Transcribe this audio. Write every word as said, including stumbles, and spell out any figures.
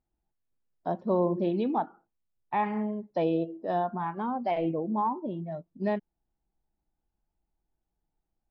Ờ, Thường thì nếu mà ăn tiệc ờ, mà nó đầy đủ món thì được, nên